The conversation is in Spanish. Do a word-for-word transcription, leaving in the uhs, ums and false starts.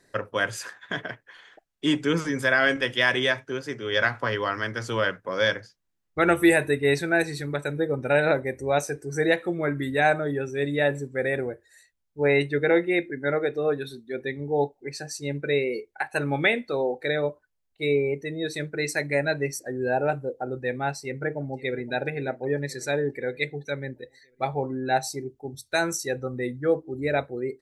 por fuerza. Y tú, sinceramente, ¿qué harías tú si tuvieras pues igualmente superpoderes? Bueno, fíjate que es una decisión bastante contraria a lo que tú haces. Tú serías como el villano y yo sería el superhéroe. Pues yo creo que primero que todo, yo, yo tengo esa siempre, hasta el momento, creo que he tenido siempre esas ganas de ayudar a, las- a los demás, siempre como que brindarles el apoyo necesario y creo que justamente bajo las circunstancias donde yo pudiera,